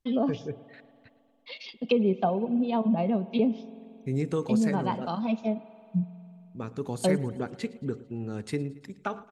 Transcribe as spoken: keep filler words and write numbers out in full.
Vâng, cái gì xấu cũng nghĩ ông đấy đầu tiên. Hình như tôi Thế có nhưng xem mà một bạn đoạn, có hay xem? Ừ. mà tôi có Ừ. xem một đoạn trích được ờ, trên TikTok